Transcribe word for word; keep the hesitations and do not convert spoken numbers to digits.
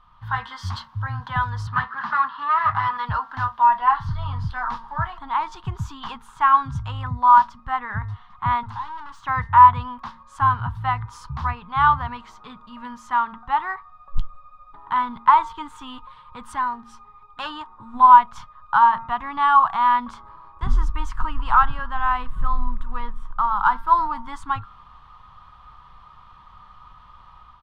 If I just bring down this microphone here and then open up Audacity and start recording, and as you can see, it sounds a lot better. And I'm going to start adding some effects right now that makes it even sound better. And as you can see, it sounds a lot uh, better now. And this is basically the audio that I filmed with, uh, I filmed with this mic.